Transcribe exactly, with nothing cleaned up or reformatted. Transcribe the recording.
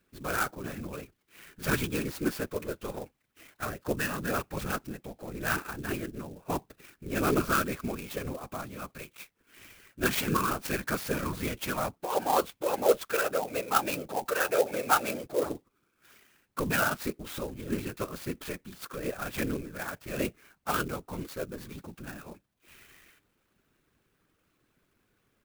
z baráku nehnuli. Zařídili jsme se podle toho, ale kobyla byla pořád nepokojná a najednou hop měla na zádech moji ženu a pádila pryč. Naše malá dcerka se rozječila, pomoc, pomoc, kradou mi maminku, kradou mi maminku. Kobyláci usoudili, že to asi přepískli a ženu mi vrátili, a dokonce bez výkupného.